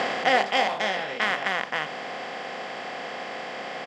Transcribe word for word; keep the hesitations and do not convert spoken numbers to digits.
เออเออเอออ่ะอ่ะอ่ะ